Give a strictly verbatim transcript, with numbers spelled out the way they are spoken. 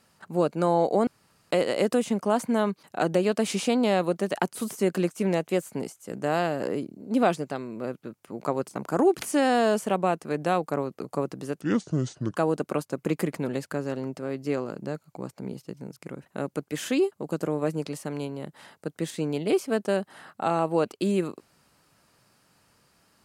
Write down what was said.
Вот, но он это очень классно дает ощущение вот это отсутствия коллективной ответственности, да, неважно, там, у кого-то там коррупция срабатывает, да, у кого-то, у кого-то безответственность, кого-то просто прикрикнули и сказали, не твое дело, да, как у вас там есть один из героев. Подпиши, у которого возникли сомнения, подпиши, не лезь в это, а, вот, и